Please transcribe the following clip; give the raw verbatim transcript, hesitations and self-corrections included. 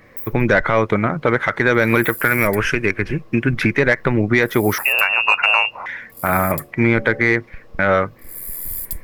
এরকম দেখা হতো না। তবে খাকি দ্য বেঙ্গল চ্যাপ্টার আমি অবশ্যই দেখেছি, কিন্তু জিতের একটা মুভি আছে, আহ তুমি ওটাকে আহ